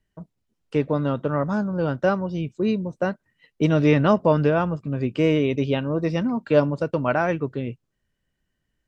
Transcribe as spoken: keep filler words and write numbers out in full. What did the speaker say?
que cuando nosotros normal nos levantamos y fuimos, tal, y nos dicen, no, ¿para dónde vamos? Que no sé qué, decían, unos decían, no, que vamos a tomar algo, que,